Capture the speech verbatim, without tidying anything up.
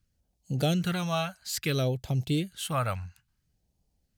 गांधरामआ स्केलाव थामथि स्वारम।